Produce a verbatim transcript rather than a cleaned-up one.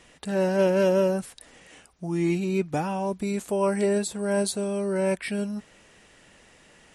death. We bow before his resurrection.